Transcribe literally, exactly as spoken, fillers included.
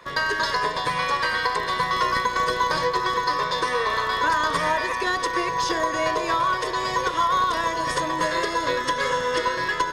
heart has got you pictured in the arms and in the heart of some new.